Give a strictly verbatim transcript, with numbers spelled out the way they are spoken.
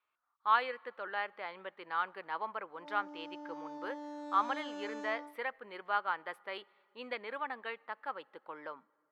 ஆயிரத்து தொள்ளாயிரத்தி ஐம்பத்தி நான்கு நவம்பர் ஒன்றாம் தேதிக்கு முன்பு அமலில் இருந்த சிறப்பு நிர்வாக அந்தஸ்தை இந்த நிறுவனங்கள் தக்க வைத்துக் கொள்ளும்.